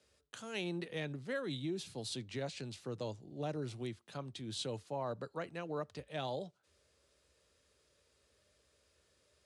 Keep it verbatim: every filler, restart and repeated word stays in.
kind and very useful suggestions for the letters we've come to so far. But right now we're up to L.